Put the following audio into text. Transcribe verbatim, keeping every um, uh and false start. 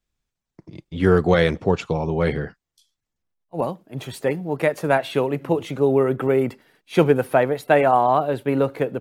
Uruguay and Portugal all the way here. Oh, well, interesting. We'll get to that shortly. Portugal were agreed should be the favourites. They are, as we look at the